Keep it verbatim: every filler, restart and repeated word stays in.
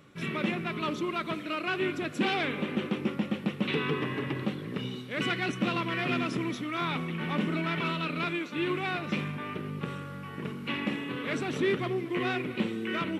Expedient de clausura contra Ràdio Txetxer. És aquesta la manera de solucionar el problema de les ràdios lliures? És així com un govern democràtic